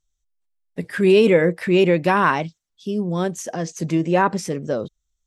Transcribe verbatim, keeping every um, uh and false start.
The creator, creator God, he wants us to do the opposite of those.